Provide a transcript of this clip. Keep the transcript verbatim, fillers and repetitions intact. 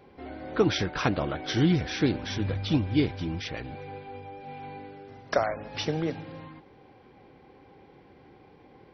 更是看到了职业摄影师的敬业精神。敢拼命，